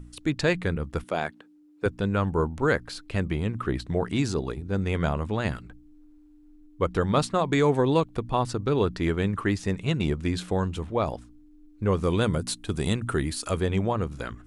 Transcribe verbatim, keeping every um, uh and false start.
be taken of the fact that the number of bricks can be increased more easily than the amount of land. But there must not be overlooked the possibility of increase in any of these forms of wealth, nor the limits to the increase of any one of them.